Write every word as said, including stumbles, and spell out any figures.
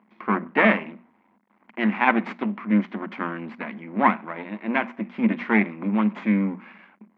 per day and have it still produce the returns that you want, right? And, and that's the key to trading. We want to